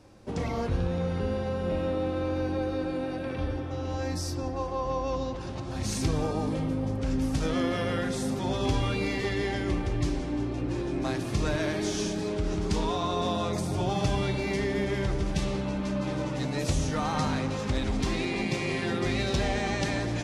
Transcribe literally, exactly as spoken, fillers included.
My soul, my soul thirsts for you. My flesh longs for you. In this dry and weary land.